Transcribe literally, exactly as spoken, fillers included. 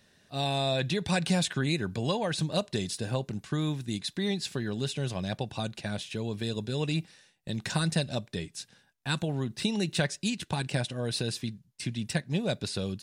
Uh, dear podcast creator, below are some updates to help improve the experience for your listeners on Apple Podcast show availability and content updates. Apple routinely checks each podcast R S S feed to detect new episodes